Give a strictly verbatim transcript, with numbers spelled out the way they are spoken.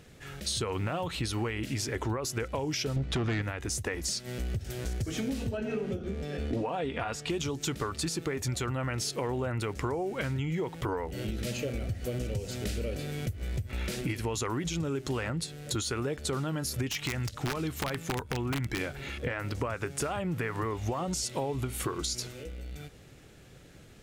So now his way is across the ocean to the United States. Why are scheduled to participate in tournaments Orlando Pro and New York Pro? It was originally planned to select tournaments which can qualify for Olympia, and by the time they were ones of the first.